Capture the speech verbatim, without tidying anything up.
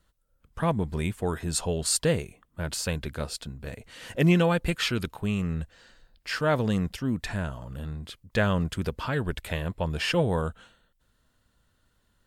probably for his whole stay at Saint Augustine Bay. And you know, I picture the Queen traveling through town and down to the pirate camp on the shore,